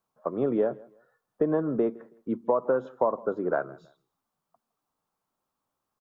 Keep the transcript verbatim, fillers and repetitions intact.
família, tenen bec i potes fortes i grans.